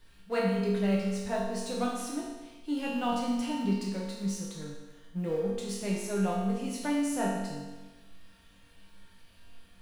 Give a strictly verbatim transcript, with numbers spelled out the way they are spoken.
When he declared his purpose to Runciman, he had not intended to go to Mistletoe, nor to stay so long with his friend Surbiton.